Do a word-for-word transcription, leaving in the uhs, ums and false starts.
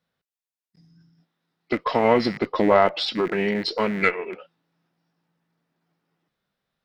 The cause of the collapse remains unknown.